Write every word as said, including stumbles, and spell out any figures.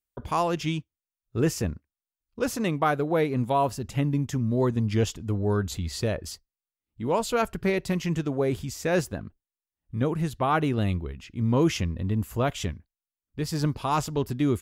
apology, listen. Listening, by the way, involves attending to more than just the words he says. You also have to pay attention to the way he says them. Note his body language, emotion, and inflection. This is impossible to do if